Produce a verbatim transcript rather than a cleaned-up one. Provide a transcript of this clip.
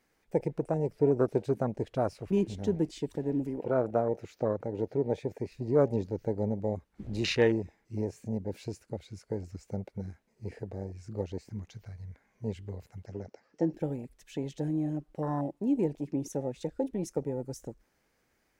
Takie pytanie, które dotyczy tamtych czasów. Mieć no. czy być się wtedy mówiło. Prawda, otóż to. Także trudno się w tej chwili odnieść do tego, no bo dzisiaj jest niby wszystko, wszystko jest dostępne i chyba jest gorzej z tym odczytaniem niż było w tamtych latach. Ten projekt przyjeżdżania po niewielkich miejscowościach, choć blisko Białegostoku,